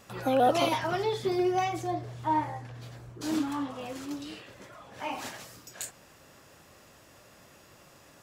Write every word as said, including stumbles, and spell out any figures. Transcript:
Like, okay. okay. I want to show you guys what uh, my mom gave me. Okay.